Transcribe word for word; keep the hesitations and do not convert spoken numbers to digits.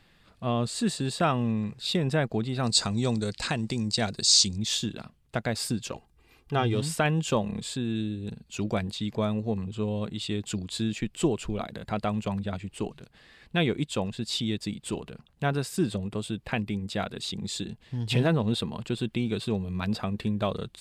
呃，事实上，现在国际上常用的碳定价的形式啊，大概四种。那有三种是主管机关或我们说一些组织去做出来的，他当庄家去做的。那有一种是企业自己做的。那这四种都是碳定价的形式。前三种是什么？就是第一个是我们蛮常听到的